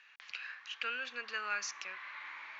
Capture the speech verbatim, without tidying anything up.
что нужно для ласки